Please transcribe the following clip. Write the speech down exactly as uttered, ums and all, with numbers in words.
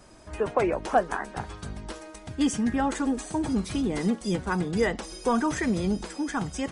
是会有困难的。疫情飙升，封控趋严，引发民怨，广州市民冲上街